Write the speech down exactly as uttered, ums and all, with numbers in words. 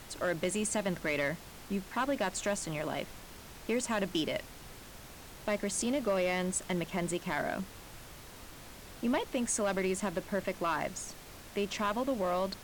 or a busy seventh grader, you've probably got stress in your life. Here's How to Beat It, by Christina Goyens and Mackenzie Caro. You might think celebrities have the perfect lives. They travel the world,